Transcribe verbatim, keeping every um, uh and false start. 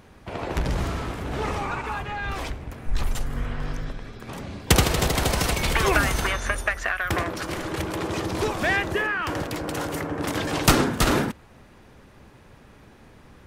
Advise, we have suspects out our vault. Man down!